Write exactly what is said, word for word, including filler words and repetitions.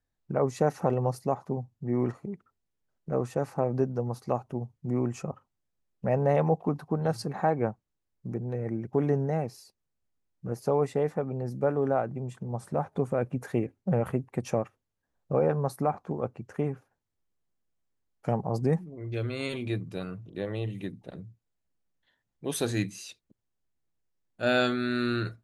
لو شافها لمصلحته بيقول خير، لو شافها ضد مصلحته بيقول شر. مع ان هي ممكن تكون مم. نفس الحاجة بين لكل الناس، بس هو شايفها بالنسبة له لا دي مش لمصلحته فأكيد خير، آه، أكيد كانت شر. لو هي لمصلحته أكيد خير. فاهم قصدي؟ جميل جدا، جميل جدا. بص يا سيدي، أم